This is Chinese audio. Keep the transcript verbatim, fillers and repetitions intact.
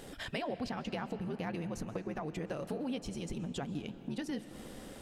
没有，我不想要去给他负评或者给他留言或什么，回归到我觉得服务业其实也是一门专业，你就是